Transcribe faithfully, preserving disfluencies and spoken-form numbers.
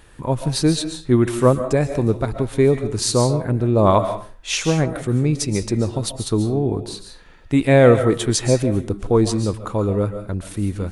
Officers, who would front death on the battlefield with a song and a laugh, shrank from meeting it in the hospital wards, the air of which was heavy with the poison of cholera and fever.